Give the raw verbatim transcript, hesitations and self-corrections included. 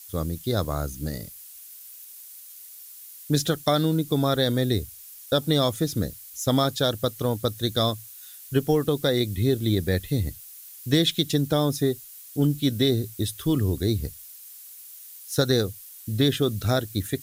سوامی کی آواز میں۔ مسٹر قانونی کمار ایم ایل اے اپنے آفس میں سماچار پتروں پترکاؤں رپورٹوں کا ایک ڈھیر لیے بیٹھے ہیں۔ دیش کی چنتاؤں سے ان کی دیہ استھول ہو گئی ہے۔ سدیو دیشودھار کی فکر